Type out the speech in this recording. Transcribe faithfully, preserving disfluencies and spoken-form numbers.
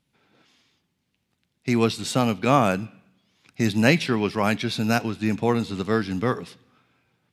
He was the Son of God. His nature was righteous, and that was the importance of the virgin birth.